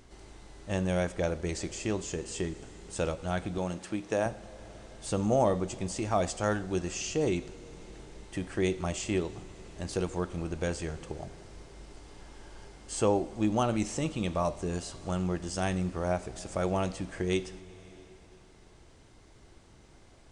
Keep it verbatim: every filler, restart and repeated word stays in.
And there I've got a basic shield shape set up. Now I could go in and tweak that some more, but you can see how I started with a shape to create my shield instead of working with the Bezier tool. So we want to be thinking about this when we're designing graphics. If I wanted to create